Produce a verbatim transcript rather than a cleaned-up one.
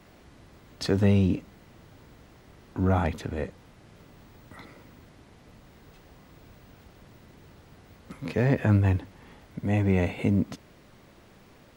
to the right of it. Okay, and then maybe a hint